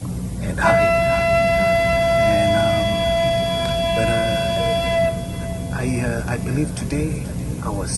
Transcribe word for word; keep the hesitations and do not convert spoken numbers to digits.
and I, and um, but uh, I uh, I believe today I was